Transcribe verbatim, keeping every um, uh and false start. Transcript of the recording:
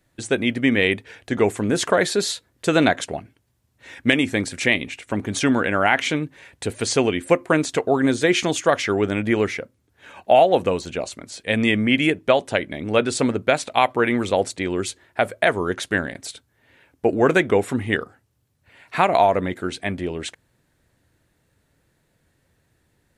that need to be made to go from this crisis to the next one. Many things have changed, from consumer interaction to facility footprints to organizational structure within a dealership. All of those adjustments and the immediate belt-tightening led to some of the best operating results dealers have ever experienced. But where do they go from here? How do automakers and dealers